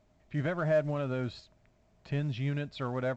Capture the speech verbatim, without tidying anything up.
if you've ever had one of those tens units or whatever,